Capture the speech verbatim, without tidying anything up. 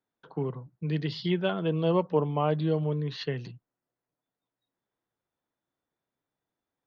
Oscuro, dirigida de nuevo por Mario Monicelli.